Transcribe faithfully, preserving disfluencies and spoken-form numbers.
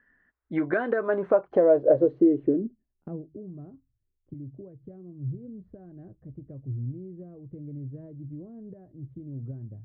Uganda Manufacturers Association au UMA kilikuwa chama muhimu sana katika kuhimiza utengenezaji viwanda nchini Uganda.